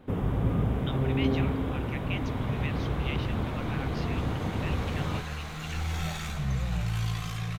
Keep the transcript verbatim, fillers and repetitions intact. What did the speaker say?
En primer lloc, perquè aquests moviments sorgeixen com a reacció al model final organitzacional.